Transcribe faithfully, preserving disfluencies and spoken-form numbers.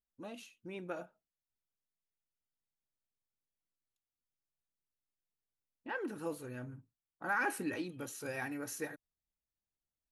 ماشي، مين بقى؟ يا عم انت بتهزر يا عم. انا عارف اللعيب بس يعني بس يعني